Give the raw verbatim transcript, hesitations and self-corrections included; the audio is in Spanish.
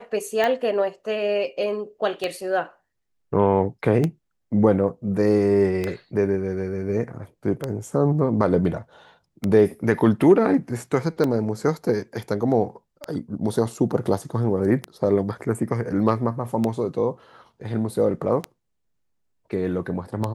especial que no esté en cualquier ciudad. Ok. Bueno, de, de, de, de, de, de- de- ah, estoy pensando. Vale, mira. De, de cultura y de todo ese tema de museos te, están como. Hay museos súper clásicos en Madrid. O sea, los más clásicos, el más, más, más famoso de todo es el Museo del Prado, que lo que muestra es más